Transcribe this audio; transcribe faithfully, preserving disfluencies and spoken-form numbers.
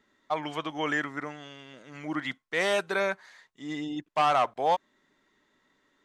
a luva do goleiro vira um, um muro de pedra e para a bola.